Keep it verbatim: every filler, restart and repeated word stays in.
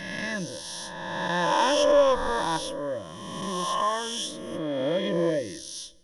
Kansas. Stars, rugged ways.